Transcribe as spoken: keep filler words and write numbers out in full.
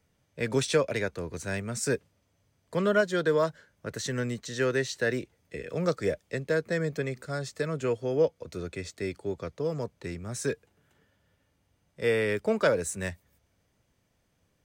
えご視聴ありがとうございます。このラジオでは私の日常でしたり、え音楽やエンターテインメントに関しての情報をお届けしていこうかと思っています。えー、今回はですね、